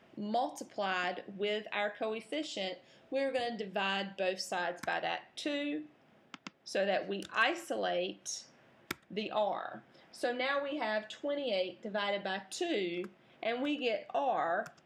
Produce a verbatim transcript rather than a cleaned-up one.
multiplied with our coefficient, we're going to divide both sides by that two so that we isolate the r. So now we have twenty-eight divided by two, and we get r